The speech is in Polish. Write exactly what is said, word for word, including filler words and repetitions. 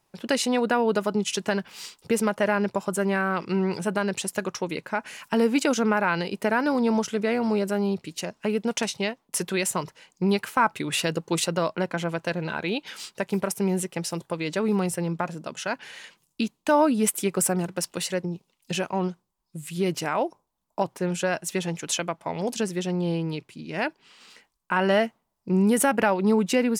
Tutaj się nie udało udowodnić, czy ten pies ma te rany pochodzenia mm, zadane przez tego człowieka, ale widział, że ma rany i te rany uniemożliwiają mu jedzenie i picie, a jednocześnie, cytuję sąd, nie kwapił się do pójścia do lekarza weterynarii. Takim prostym językiem sąd powiedział i moim zdaniem bardzo dobrze. I to jest jego zamiar bezpośredni, że on wiedział o tym, że zwierzęciu trzeba pomóc, że zwierzę nie je, nie pije, ale nie zabrał, nie udzielił